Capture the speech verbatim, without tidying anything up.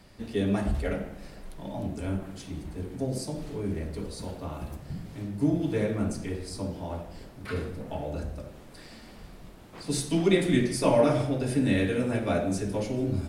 Ikke merker det, og andre sliter voldsomt, og vi vet jo også at det er en god del mennesker som har dødd av dette. Så stor innflytelse har det, og definerer en hel verdenssituasjon.